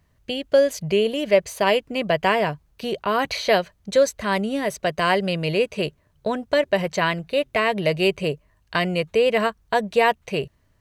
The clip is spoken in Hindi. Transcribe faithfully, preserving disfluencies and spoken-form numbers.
पीपल्स डेली वेबसाइट ने बताया कि आठ शव जो स्थानीय अस्पताल में मिले थे, उन पर पहचान के टैग लगे थे, अन्य तेरह अज्ञात थे।